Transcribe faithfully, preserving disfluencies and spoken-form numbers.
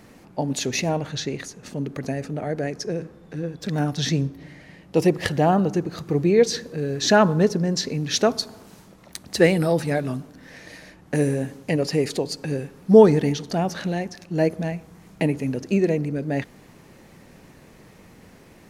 om het sociale gezicht van de Partij van de Arbeid uh, uh, te laten zien. Dat heb ik gedaan, dat heb ik geprobeerd, uh, samen met de mensen in de stad, tweeënhalf jaar lang. Uh, en dat heeft tot uh, mooie resultaten geleid, lijkt mij. En ik denk dat iedereen die met mij